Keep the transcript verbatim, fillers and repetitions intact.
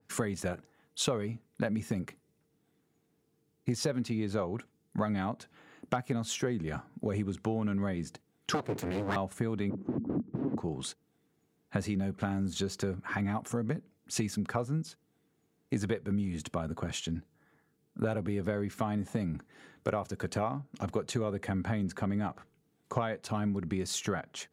Phrase that. Sorry, let me think. He's seventy years old, wrung out, back in Australia, where he was born and raised, talking to me while fielding calls. Has he no plans just to hang out for a bit, see some cousins? He's a bit bemused by the question. That'll be a very fine thing, but after Qatar, I've got two other campaigns coming up. Quiet time would be a stretch.